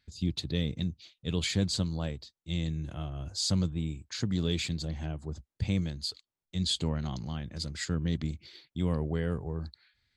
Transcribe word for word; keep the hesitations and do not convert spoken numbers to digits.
with you today, and it'll shed some light in uh, some of the tribulations I have with payments in store and online, as I'm sure maybe you are aware or